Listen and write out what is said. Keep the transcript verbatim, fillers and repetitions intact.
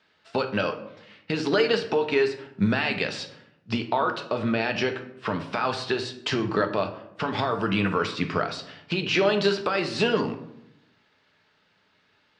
Footnote. His latest book is Magus, The Art of Magic from Faustus to Agrippa, from Harvard University Press. He joins us by Zoom.